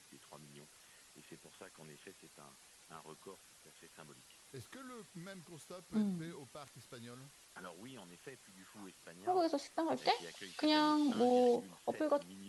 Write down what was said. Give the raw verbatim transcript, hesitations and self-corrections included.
des trois millions. Et c'est pour ça qu'en effet, c'est un, un record tout à fait symbolique. Est-ce que le même constat peut être fait au parc espagnol? Alors oui, en effet, Puy du Fou espagnol. 한국에서 식당 갈 때 그냥 뭐 어플 같은